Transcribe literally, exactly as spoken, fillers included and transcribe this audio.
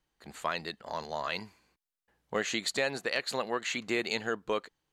can find it online, where she extends the excellent work she did in her book,